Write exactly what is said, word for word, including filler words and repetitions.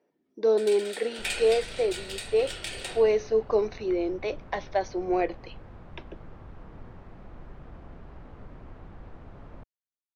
Don Enrique, se dice, fue su confidente hasta su muerte.